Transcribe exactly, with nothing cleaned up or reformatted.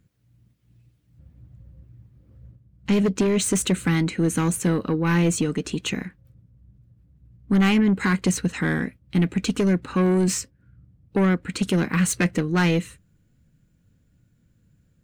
I have a dear sister friend who is also a wise yoga teacher. When I am in practice with her in a particular pose or a particular aspect of life,